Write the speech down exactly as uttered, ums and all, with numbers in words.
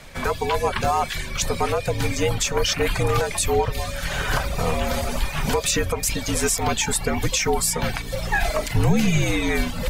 Да, была вода, чтобы она там нигде ничего шлейкой не натерла. Вообще там следить за самочувствием, вычесывать. Ну и